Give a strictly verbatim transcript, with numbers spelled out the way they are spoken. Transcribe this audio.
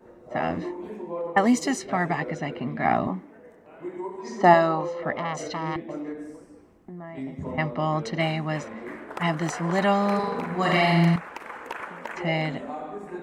Of, at least as far back as I can go. So, for instance, my example today was I have this little wooden painted